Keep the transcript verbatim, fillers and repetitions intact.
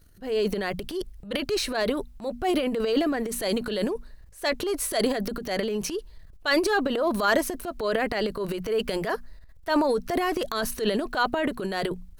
డెబ్బై ఐదు నాటికి బ్రిటిష్ వారు ముప్పై రెండు వేల మంది సైనికులను సట్లెజ్ సరిహద్దుకు తరలించి, పంజాబులో వారసత్వ పోరాటాలకు వ్యతిరేకంగా తమ ఉత్తరాది ఆస్తులను కాపాడుకున్నారు.